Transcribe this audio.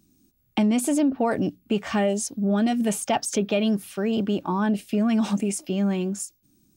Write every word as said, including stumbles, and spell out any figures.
And this is important because one of the steps to getting free beyond feeling all these feelings